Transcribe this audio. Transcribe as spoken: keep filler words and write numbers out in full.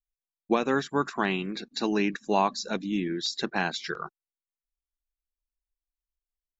Wethers were trained to lead flocks of ewes to pasture.